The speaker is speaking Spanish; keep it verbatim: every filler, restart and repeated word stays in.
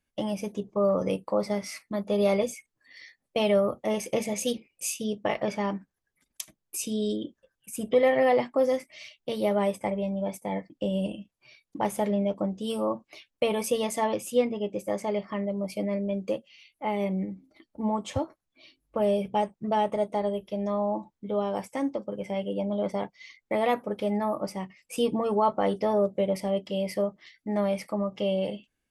en ese tipo de cosas materiales, pero es, es así. Sí, pa- o sea, si, si tú le regalas cosas, ella va a estar bien y va a estar, eh, va a estar linda contigo, pero si ella sabe, siente que te estás alejando emocionalmente em, mucho, pues va, va a tratar de que no lo hagas tanto porque sabe que ya no le vas a regalar, porque no, o sea, sí, muy guapa y todo, pero sabe que eso no es como que